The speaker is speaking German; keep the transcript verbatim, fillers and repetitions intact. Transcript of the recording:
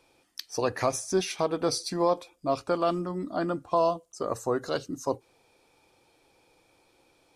Sarkastisch hatte der Steward nach der Landung einem Paar zur erfolgreichen Fort